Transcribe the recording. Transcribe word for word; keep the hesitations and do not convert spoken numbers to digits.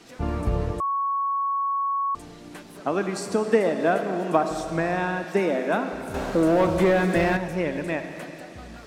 Jeg hadde lyst til å dele noen vers med dere og med hele menigheten.